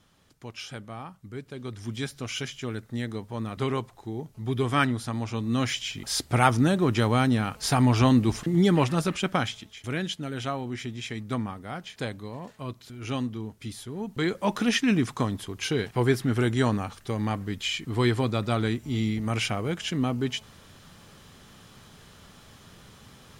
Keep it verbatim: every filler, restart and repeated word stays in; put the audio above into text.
potrzeba, by tego dwudziestosześcioletniego ponad dorobku, budowaniu samorządności, sprawnego działania samorządów nie można zaprzepaścić. Wręcz należałoby się dzisiaj domagać tego od rządu PiSu, by określili w końcu, czy powiedzmy w regionach to ma być wojewoda dalej i marszałek, czy ma być